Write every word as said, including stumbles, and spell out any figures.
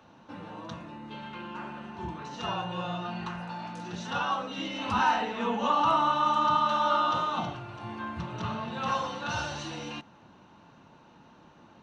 不笑我，至少你还有我。